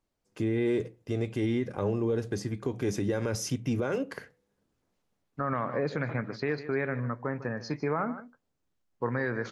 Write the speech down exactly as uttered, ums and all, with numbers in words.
que tiene que ir a un lugar específico que se llama Citibank. No, no, es un ejemplo. Si ellos tuvieran una cuenta en el Citibank, por medio de